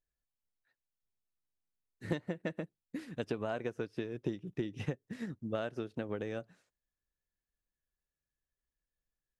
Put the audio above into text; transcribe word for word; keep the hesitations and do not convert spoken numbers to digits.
अच्छा बाहर का सोचे, ठीक है ठीक है। बाहर सोचना पड़ेगा।